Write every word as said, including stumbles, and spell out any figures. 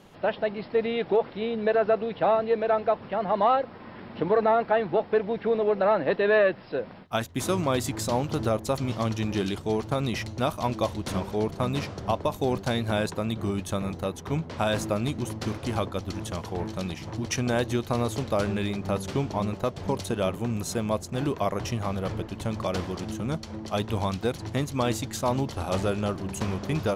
Տաշտագիստերի կողքին մեր ազատության եւ մեր անկախության համար չմոռանանք այն ողբերգությունը, որ նրան հետևեց։ Այսպիսով մայիսի քսանութը դարձավ մի անջնջելի խորհրդանիշ, նախ անկախության խորհրդանիշ, ապա խորհրդային Հայաստանի գոյության ընթացքում Հայաստանի ու Սփյուռքի հակադրության խորհրդանիշ։ Ու չնայած յոթանասուն տարիների ընթացքում անընդհատ փորձ էր արվում նսեմացնելու առաջին հանրապետության կարևորությունը, այդուհանդերձ հենց մայիսի քսանութը հազար ինը հարյուր ութսունութին